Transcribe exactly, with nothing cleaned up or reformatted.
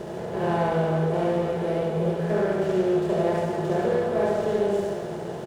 Uh, and, and encourage you to ask each other questions.